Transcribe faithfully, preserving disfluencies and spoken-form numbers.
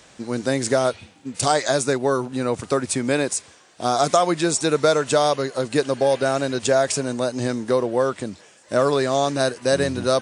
when things got tight as they were, you know, for thirty-two minutes, uh, I thought we just did a better job of, of getting the ball down into Jackson and letting him go to work. And early on, that, that ended up